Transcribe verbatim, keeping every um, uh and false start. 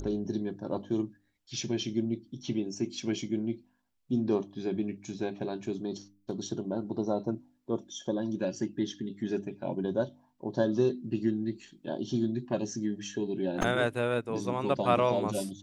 indirim yapar. Atıyorum kişi başı günlük iki bin ise kişi başı günlük bin dört yüze bin üç yüze falan çözmeye çalışırım ben. Bu da zaten dört kişi falan gidersek beş bin iki yüze tekabül eder. Otelde bir günlük ya iki günlük parası gibi bir şey olur yani bu Evet evet o bizim zaman da para totalde olmaz. kalacağımız